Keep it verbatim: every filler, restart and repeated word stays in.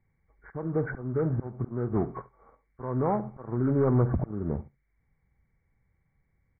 Són descendents del primer duc, però no per línia masculina.